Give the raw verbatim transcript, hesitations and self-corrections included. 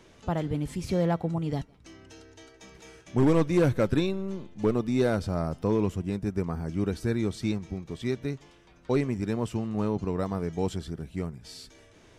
para el beneficio de la comunidad. Muy buenos días, Catrín. Buenos días a todos los oyentes de Majayura Estéreo cien punto siete. Hoy emitiremos un nuevo programa de Voces y Regiones.